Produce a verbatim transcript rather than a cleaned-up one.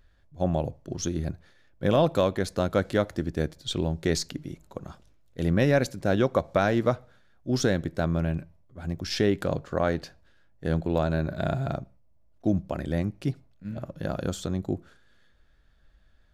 homma loppuu siihen. Meillä alkaa oikeastaan kaikki aktiviteetit silloin keskiviikkona. Eli me järjestetään joka päivä useampi tämmöinen vähän niin kuin shakeout ride ja jonkunlainen ää, kumppanilenkki, mm. ja, ja jossa niin kuin